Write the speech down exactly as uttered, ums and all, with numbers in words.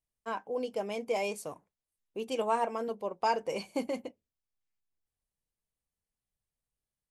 únicamente a eso, ¿viste? Y los vas armando por parte.